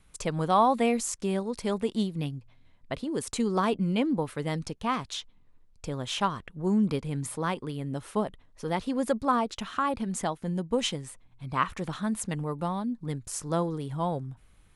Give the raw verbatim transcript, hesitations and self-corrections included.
him with all their skill till the evening, but he was too light and nimble for them to catch, till a shot wounded him slightly in the foot, so that he was obliged to hide himself in the bushes, and after the huntsmen were gone, limp slowly home.